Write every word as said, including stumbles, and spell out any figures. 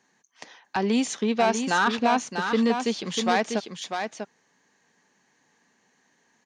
Alice Rivas' Nachlass befindet sich im Schweizer